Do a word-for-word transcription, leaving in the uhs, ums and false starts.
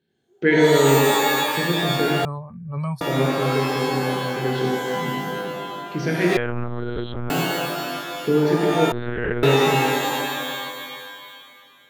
Pero, siendo sincero, no no me gustaba tanto eso, y quizás ella era una mala persona, todo ese tipo de